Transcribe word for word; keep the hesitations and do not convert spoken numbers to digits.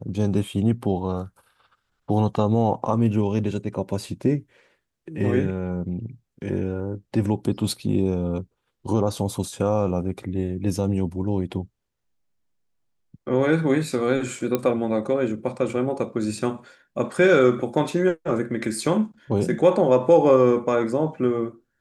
bien définie pour, euh, pour notamment améliorer déjà tes capacités et, Oui, euh, et, euh, développer tout ce qui est euh, relations sociales avec les, les amis au boulot et tout. ouais, oui, c'est vrai, je suis totalement d'accord et je partage vraiment ta position. Après, euh, pour continuer avec mes questions, Oui. c'est quoi ton rapport, euh, par exemple,